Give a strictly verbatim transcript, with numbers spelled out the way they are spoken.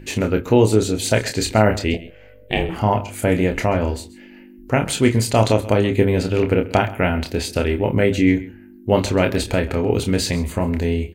of the causes of sex disparity in heart failure trials. Perhaps we can start off by you giving us a little bit of background to this study. What made you want to write this paper? What was missing from the